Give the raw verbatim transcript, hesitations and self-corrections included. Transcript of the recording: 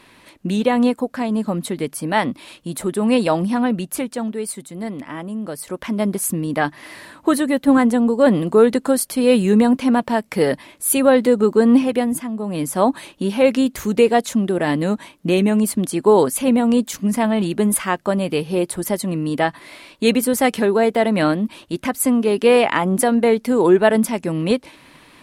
미량의 코카인이 검출됐지만 이 조종에 영향을 미칠 정도의 수준은 아닌 것으로 판단됐습니다. 호주 교통안전국은 골드코스트의 유명 테마파크 시월드 부근 해변 상공에서 이 헬기 두 대가 충돌한 후 네 명이 숨지고 세 명이 중상을 입은 사건에 대해 조사 중입니다. 예비조사 결과에 따르면 이 탑승객의 안전벨트 올바른 착용 및